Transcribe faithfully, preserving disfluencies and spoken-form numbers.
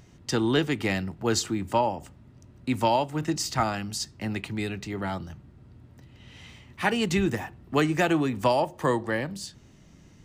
To live again was to evolve. Evolve with its times and the community around them. How do you do that? Well, you got to evolve programs.